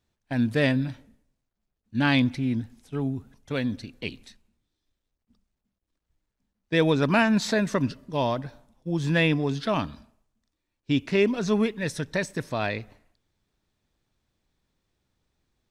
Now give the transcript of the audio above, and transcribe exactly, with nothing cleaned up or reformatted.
and then nineteen through twenty-eight. There was a man sent from God whose name was John. He came as a witness to testify